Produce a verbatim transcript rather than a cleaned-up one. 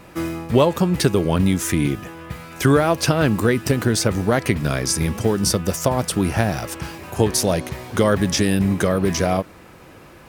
Welcome to The One You Feed. Throughout time, great thinkers have recognized the importance of the thoughts we have. Quotes like, garbage in, garbage out,